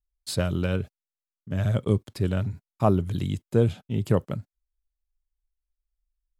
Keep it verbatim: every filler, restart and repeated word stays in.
celler med upp till en halv liter i kroppen.